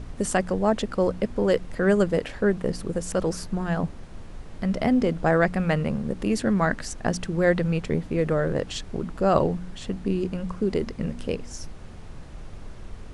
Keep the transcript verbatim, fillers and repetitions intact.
The psychological Ippolit Kirillovich heard this with a subtle smile, and ended by recommending that these remarks as to where Dmitri Fyodorovich would go should be included in the case.